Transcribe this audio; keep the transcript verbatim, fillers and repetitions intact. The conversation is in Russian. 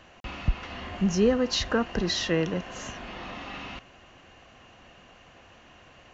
девочка пришелец